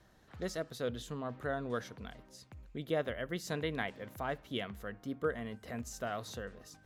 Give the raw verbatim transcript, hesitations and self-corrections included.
This episode is from our prayer and worship nights. We gather every Sunday night at five p.m. for a deeper and intense style service.